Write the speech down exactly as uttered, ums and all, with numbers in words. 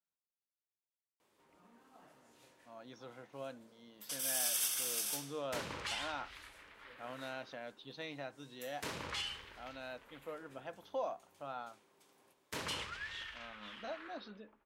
哦，意思是说你现在是工作烦了，然后呢想要提升一下自己，然后呢听说日本还不错，是吧？嗯，那那是这